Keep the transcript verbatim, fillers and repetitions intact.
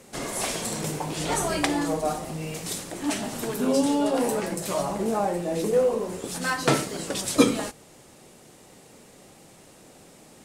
Jaj, de jó! A második is most.